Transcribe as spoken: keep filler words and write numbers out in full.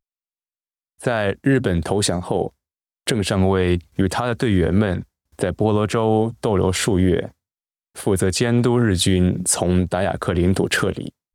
在日本投降后，郑上尉与他的队员们在波罗州逗留数月，负责监督日军从达雅克领土撤离。